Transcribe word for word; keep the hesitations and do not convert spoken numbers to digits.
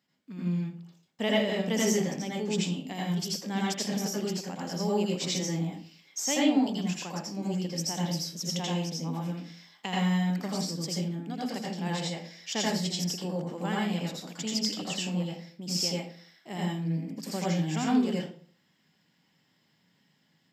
Pre, prezydent najpóźniej na czternastego listopada zwołuje posiedzenie Sejmu i na przykład mówi tym starym zwyczajem sejmowym e, konstytucyjnym, no to w takim razie szef zwycięskiego ugrupowania Jarosław Kaczyński otrzymuje misję um, utworzenia rządu